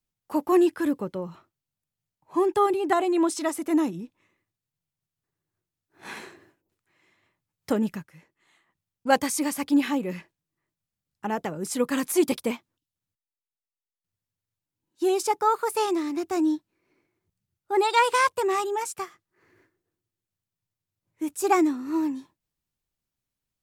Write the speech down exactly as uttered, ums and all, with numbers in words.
ここに来ること本当に誰にも知らせてない？とにかく私が先に入る。あなたは後ろからついてきて。勇者候補生のあなたにお願いがあってまいりました。うちらの王に。